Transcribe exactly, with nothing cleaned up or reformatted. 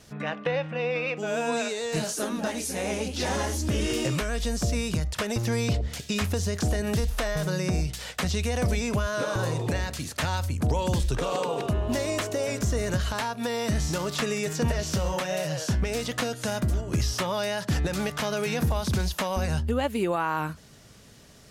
Got that flavor. Ooh, yeah. Somebody say just me. Emergency at twenty-three. Eva's extended family. Cause you get a rewind. No. Nappies, coffee, rolls to go. Name states in a hot mess. No chili, it's an S O S. Major cook up, we saw ya. Let me call the reinforcements for ya. Whoever you are.